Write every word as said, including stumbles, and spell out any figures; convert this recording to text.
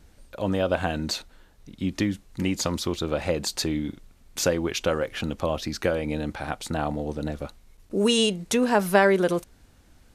on the other hand, you do need some sort of a head to say which direction the party's going in, and perhaps now more than ever. We do have very little